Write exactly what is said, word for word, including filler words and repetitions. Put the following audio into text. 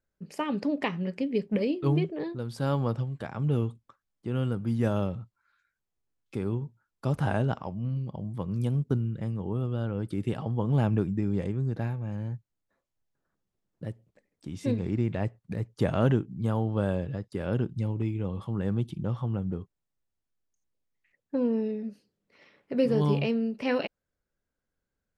Sao mà thông cảm được cái việc đấy không Đúng, biết nữa. làm sao mà thông cảm được. Cho nên là bây giờ kiểu có thể là ổng ổng vẫn nhắn tin an ủi bla bla rồi chị, thì ổng vẫn làm được điều vậy với người ta mà. Đã, chị suy Ừ. nghĩ đi, đã đã chở được nhau về, đã chở được nhau đi rồi, không lẽ mấy chuyện đó không làm được, Ừ. Thế bây đúng giờ thì không? em theo